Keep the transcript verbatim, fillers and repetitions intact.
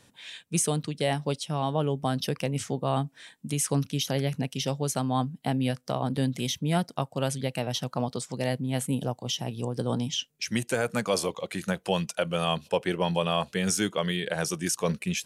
Viszont ugye, hogyha valóban csökkenni fog a diszkont kincstárjegyeknek is a hozama emiatt a döntés miatt, akkor az ugye kevesebb kamatot fog eredményezni lakossági oldalon is. És mit tehetnek azok, akiknek pont ebben a papírban van a pénzük, ami ehhez a diszkont kincs